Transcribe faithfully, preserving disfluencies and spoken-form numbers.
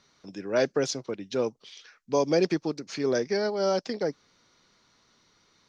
I'm the right person for the job. But many people feel like, yeah, well, I think I